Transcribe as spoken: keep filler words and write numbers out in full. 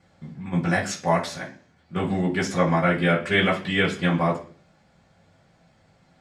black spots ہیں، لوگوں کو کس طرح مارا گیا، ٹریل آف ٹیئرز کی ہم بات